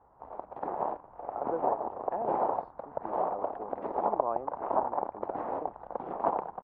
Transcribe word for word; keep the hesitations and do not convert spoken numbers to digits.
Other members Alex, include California sea lion and American raccoon.